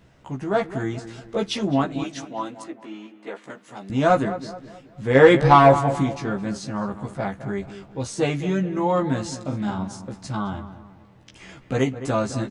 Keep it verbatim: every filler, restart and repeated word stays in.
directories, but you want each one to be different from the others. Very powerful feature of Instant Article Factory will save you enormous amounts of time. But it doesn't